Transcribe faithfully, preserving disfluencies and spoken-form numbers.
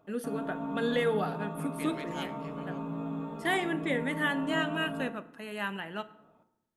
รู้สึกว่าแบบมันเร็วอ่ะแบบฟมันเปลี่ยนไม่ทันึบๆอย่างเงี้ยใช่ไหมแบบใช่มันเปลี่ยนไม่ทันยากมากเคยแบบพยายามหลายรอบ